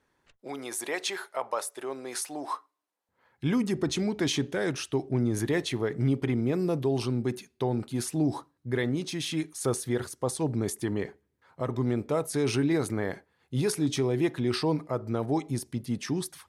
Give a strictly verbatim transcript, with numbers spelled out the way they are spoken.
У незрячих обостренный слух. Люди почему-то считают, что у незрячего непременно должен быть тонкий слух, граничащий со сверхспособностями. Аргументация железная. Если человек лишен одного из пяти чувств,